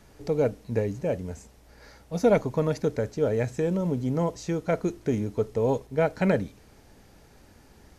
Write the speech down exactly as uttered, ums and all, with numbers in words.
ことが大事であります。おそらくこの人たちは野生の麦の収穫ということがかなり